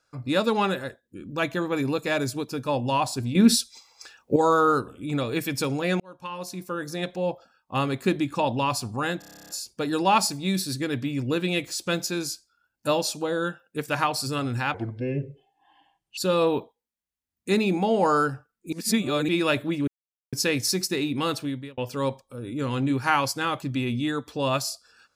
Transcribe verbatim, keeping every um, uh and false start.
The other one, like everybody look at, is what's called loss of use. Or, you know, if it's a landlord policy, for example, um, it could be called loss of rent. But your loss of use is going to be living expenses elsewhere if the house is uninhabitable. So anymore, you see, it'd be like we would say six to eight months, we would be able to throw up, uh, you know, a new house. Now it could be a year plus.